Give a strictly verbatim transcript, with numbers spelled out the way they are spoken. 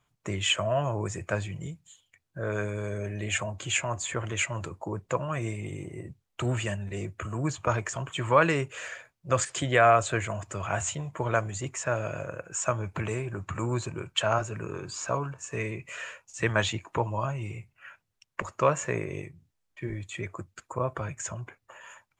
des gens aux États-Unis, euh, les gens qui chantent sur les champs de coton et d'où viennent les blues, par exemple. Tu vois, les, lorsqu'il y a ce genre de racines pour la musique, ça, ça me plaît. Le blues, le jazz, le soul, c'est, c'est magique pour moi. Et pour toi, c'est, tu, tu écoutes quoi, par exemple?